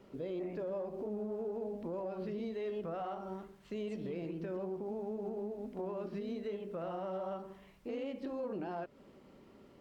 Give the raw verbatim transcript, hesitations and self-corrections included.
Vento cupo si de paz, il vento cupo si de paz, e tornare.